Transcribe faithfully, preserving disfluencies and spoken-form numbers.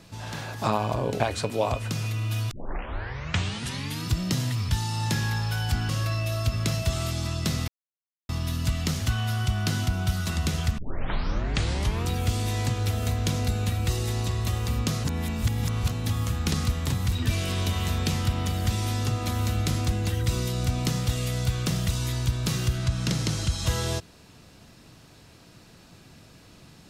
uh, acts of love.